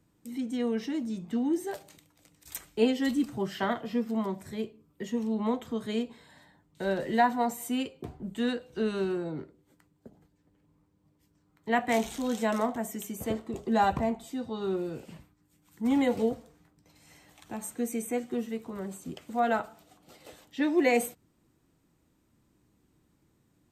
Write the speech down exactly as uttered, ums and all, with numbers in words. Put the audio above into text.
Vidéo jeudi douze. Et jeudi prochain, je vous montrerai, je vous montrerai euh, l'avancée de euh, la peinture au diamant, parce que c'est celle que la peinture euh, numéro, parce que c'est celle que je vais commencer. Voilà, je vous laisse.